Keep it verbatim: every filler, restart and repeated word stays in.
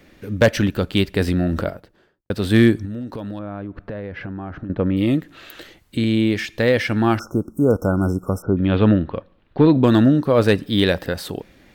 becsülik a kétkezi munkát. Tehát az ő munkamoráljuk teljesen más, mint a miénk, és teljesen másképp értelmezik azt, hogy mi az a munka. Korukban a munka az egy életre szól.